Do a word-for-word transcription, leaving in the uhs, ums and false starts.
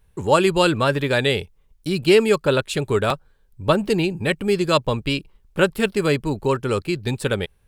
Volleyball మాదిరిగానే, ఈ game యొక్క లక్ష్యం కూడా బంతిని నెట్ మీదుగా పంపి, ప్రత్యర్థి వైపు కోర్టులోకి దించడమే.